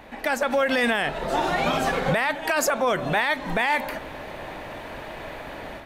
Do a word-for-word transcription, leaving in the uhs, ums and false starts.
का सपोर्ट लेना है, बैक का सपोर्ट, बैक बैक